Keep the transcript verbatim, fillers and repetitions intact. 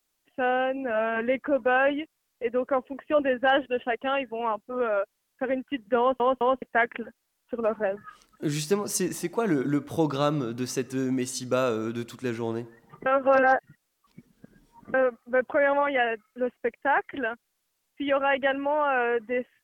euh, les cow-boys. Et donc, en fonction des âges de chacun, ils vont un peu euh, faire une petite danse, un spectacle sur leur rêve. Justement, c'est, c'est quoi le, le programme de cette Messiba euh, de toute la journée ? Alors, voilà. Euh, bah, premièrement, il y a le spectacle. Puis, il y aura également euh, des,